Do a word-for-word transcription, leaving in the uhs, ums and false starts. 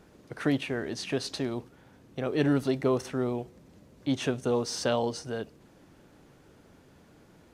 a creature is just to, you know, iteratively go through each of those cells that